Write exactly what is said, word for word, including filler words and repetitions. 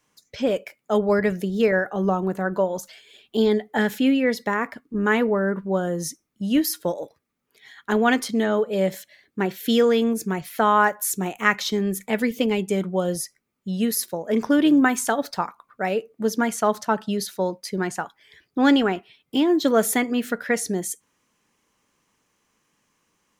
pick a word of the year along with our goals. And a few years back, my word was useful. I wanted to know if my feelings, my thoughts, my actions, everything I did was useful, including my self-talk, right? Was my self-talk useful to myself? Well, anyway, Angela sent me for Christmas